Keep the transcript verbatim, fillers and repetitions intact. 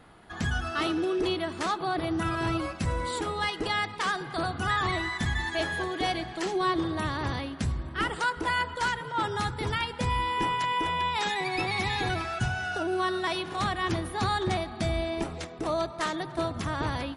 I মুন্নির খবর নাই শুয়াইগা তাল তো ভাই বেকুরের তুয়াল্লাই আর হতা তোর মনত নাই দে তুয়াল্লাই পরাণ জলে দে ও তাল তো ভাই